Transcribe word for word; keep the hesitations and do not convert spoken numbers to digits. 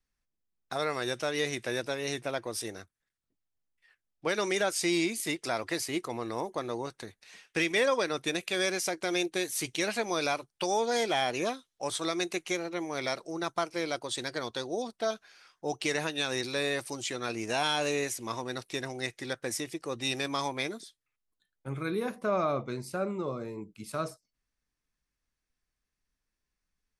Ah, broma, ya está viejita, ya está viejita la cocina. Bueno, mira, sí, sí, claro que sí, cómo no, cuando guste. Primero, bueno, tienes que ver exactamente si quieres remodelar toda el área o solamente quieres remodelar una parte de la cocina que no te gusta o quieres añadirle funcionalidades, más o menos tienes un estilo específico, dime más o menos. En realidad estaba pensando en quizás